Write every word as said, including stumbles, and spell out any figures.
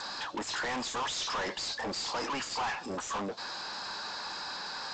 with transverse stripes and slightly flattened from the